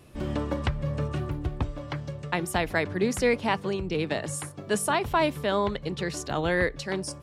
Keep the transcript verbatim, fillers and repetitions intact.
I'm Sci-Fi producer Kathleen Davis. The sci-fi film Interstellar turns